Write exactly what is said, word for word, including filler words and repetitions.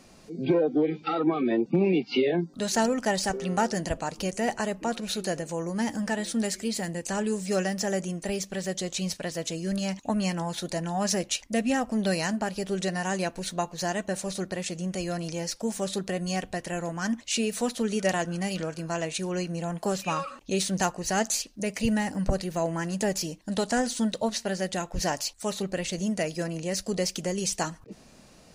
droguri, armament, muniție. Dosarul, care s-a plimbat între parchete, are patru sute de volume în care sunt descrise în detaliu violențele din treisprezece cincisprezece iunie o mie nouă sute nouăzeci. De-abia acum doi ani, parchetul general i-a pus sub acuzare pe fostul președinte Ion Iliescu, fostul premier Petre Roman și fostul lider al minerilor din Valea Jiului Miron Cosma. Ei sunt acuzați de crime împotriva umanității. În total sunt optsprezece acuzați. Fostul președinte Ion Iliescu deschide lista.